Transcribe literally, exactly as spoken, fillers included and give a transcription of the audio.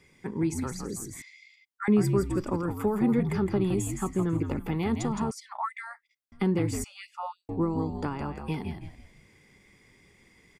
resources. Arnie's worked with over four hundred companies, helping them get their financial house in order and their C F O role dialed in.